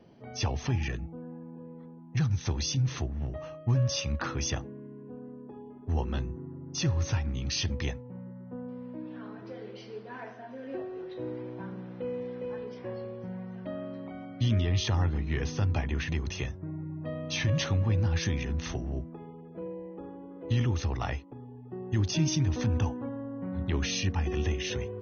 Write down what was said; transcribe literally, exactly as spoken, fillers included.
缴费人，让走心服务温情可想，我们就在您身边。你好，这里是一二三六六，有什么可以帮您？帮你查询一下。一年十二个月，三百六十六天，全程为纳税人服务。一路走来，有艰辛的奋斗，有失败的泪水。